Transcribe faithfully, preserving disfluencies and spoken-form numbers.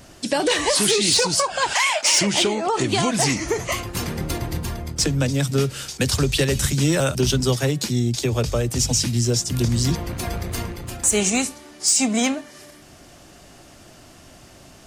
Pardon, Sushi, Souchon et Woolsey. C'est une manière de mettre le pied à l'étrier à de jeunes oreilles qui qui n'auraient pas été sensibilisées à ce type de musique. C'est juste sublime.